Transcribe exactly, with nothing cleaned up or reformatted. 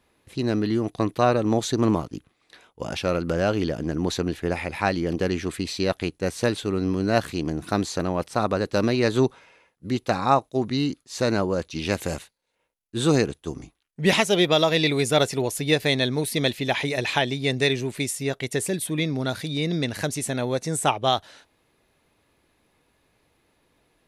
ثلاثين مليون قنطار الموسم الماضي. وأشار البلاغ إلى أن الموسم الفلاحي الحالي يندرج في سياق التسلسل المناخي من خمس سنوات صعبة تتميز بتعاقب سنوات جفاف. زهير التومي. بحسب بلاغ للوزارة الوصية فإن الموسم الفلاحي الحالي يندرج في سياق تسلسل مناخي من خمس سنوات صعبة